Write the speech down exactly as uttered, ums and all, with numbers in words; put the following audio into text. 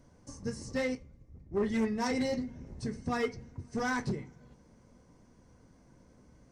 The state were united to fight fracking.